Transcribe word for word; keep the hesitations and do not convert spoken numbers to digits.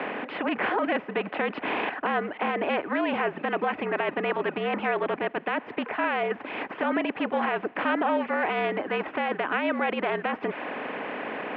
we call this a big church, um, and it really has been a blessing that I've been able to be in here a little bit, but that's because so many people have come over and they've said that I am ready to invest in